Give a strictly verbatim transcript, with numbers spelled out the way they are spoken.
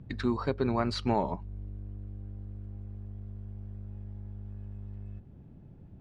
It will happen once more.